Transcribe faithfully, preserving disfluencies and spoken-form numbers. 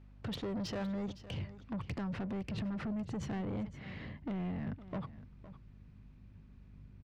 porslin och keramik och dammfabriker som har funnits i Sverige. Eh, och